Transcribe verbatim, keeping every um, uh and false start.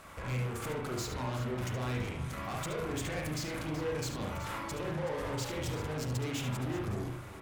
and focus on your driving. October is Traffic Safety Awareness Month. To learn more or schedule a presentation for your group,